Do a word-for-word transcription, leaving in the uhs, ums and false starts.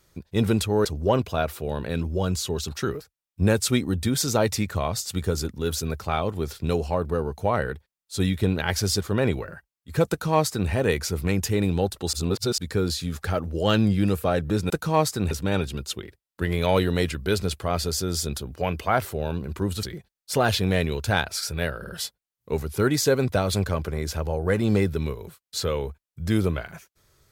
Inventory to one platform and one source of truth. NetSuite reduces I T costs because it lives in the cloud with no hardware required, so you can access it from anywhere. You cut the cost and headaches of maintaining multiple systems because you've got one unified business. The cost in his management suite, bringing all your major business processes into one platform improves efficiency, slashing manual tasks and errors. Over thirty-seven thousand companies have already made the move, so do the math.